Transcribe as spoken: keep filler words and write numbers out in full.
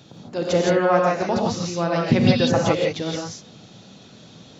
the general one, like the most specific one, like you can meet the subject lectures.